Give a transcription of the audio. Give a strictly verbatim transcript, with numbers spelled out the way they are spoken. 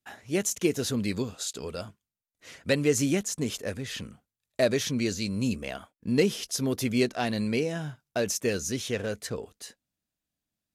Jetzt geht es um die Wurst, oder? Wenn wir sie jetzt nicht erwischen, erwischen wir sie nie mehr. Nichts motiviert einen mehr als der sichere Tod.